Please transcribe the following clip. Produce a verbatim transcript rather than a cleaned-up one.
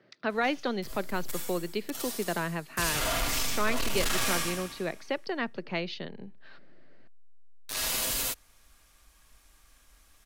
I've raised on this podcast before the difficulty that I have had trying to get the tribunal to accept an application